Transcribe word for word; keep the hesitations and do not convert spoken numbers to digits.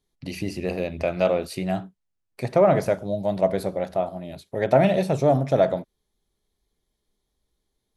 difíciles de entender de China, que está bueno que sea como un contrapeso para Estados Unidos, porque también eso ayuda mucho a la